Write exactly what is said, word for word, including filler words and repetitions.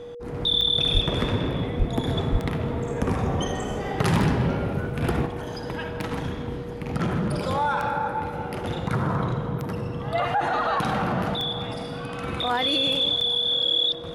終わり。